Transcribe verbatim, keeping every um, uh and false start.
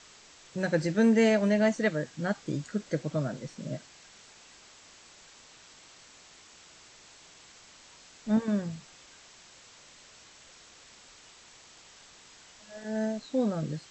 なんか自分でお願いすればなっていくってことなんですね。うん。えー、そうなんです